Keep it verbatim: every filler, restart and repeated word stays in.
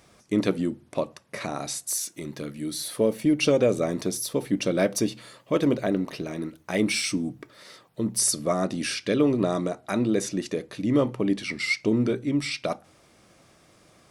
Interview-Podcasts, Interviews for Future, der Scientists for Future Leipzig, heute mit einem kleinen Einschub. Und zwar die Stellungnahme anlässlich der klimapolitischen Stunde im Stadt.